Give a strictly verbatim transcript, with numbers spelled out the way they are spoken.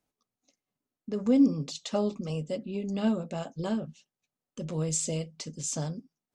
"The wind told me that you know about love," the boy said to the sun.